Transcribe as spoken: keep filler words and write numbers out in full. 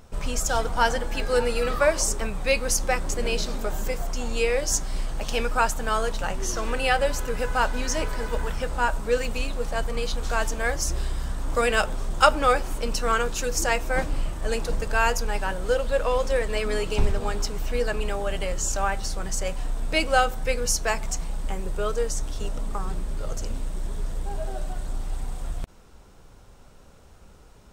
Peace to all the positive people in the universe, and big respect to the nation. For fifty years I came across the knowledge, like so many others, through hip-hop music, because what would hip-hop really be without the nation of gods and earths? Growing up up north in Toronto, Truth Cypher, I linked with the gods when I got a little bit older, and they really gave me the one, two, three, let me know what it is. So I just want to say big love, big respect, and the builders keep on building.